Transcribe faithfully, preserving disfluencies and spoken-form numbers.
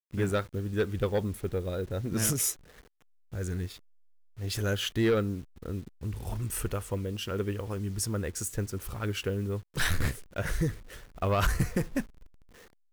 Wie gesagt, wie der, wie der Robbenfütterer, Alter. Das ja. ist, weiß ich nicht. Wenn ich da stehe und, und, und Robbenfütter vom Menschen, Alter, will ich auch irgendwie ein bisschen meine Existenz in Frage stellen, so. Aber